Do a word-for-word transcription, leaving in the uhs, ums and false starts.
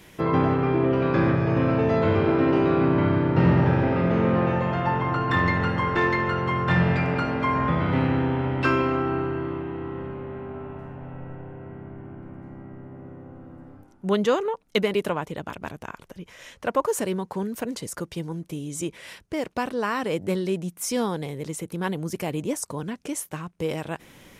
Buongiorno e ben ritrovati da Barbara Tartari. Tra poco saremo con Francesco Piemontesi per parlare dell'edizione delle settimane musicali di Ascona che sta per